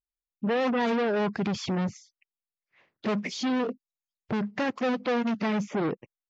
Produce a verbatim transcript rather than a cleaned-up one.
号外をお送りします。特集、物価高騰に対する